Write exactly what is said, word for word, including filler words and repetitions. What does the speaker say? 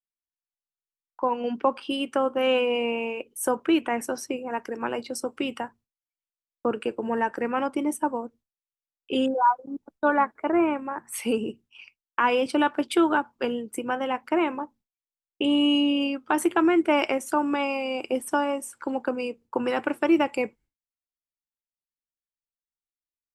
con un poquito de sopita, eso sí, a la crema le echo sopita, porque como la crema no tiene sabor, y ahí echo la crema, sí, ahí echo la pechuga encima de la crema, y básicamente eso me, eso es como que mi comida preferida, que